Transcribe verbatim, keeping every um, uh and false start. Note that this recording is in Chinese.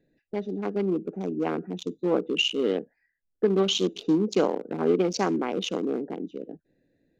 但是他跟你不太一样，他是做就是更多是品酒，然后有点像买手那种感觉的。